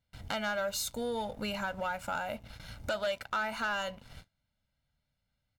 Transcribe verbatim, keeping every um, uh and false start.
And at our school, we had Wi-Fi. But, like, I had